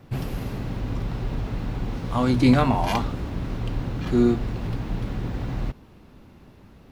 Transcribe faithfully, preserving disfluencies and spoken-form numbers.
เอาจริงๆก็หมอคือ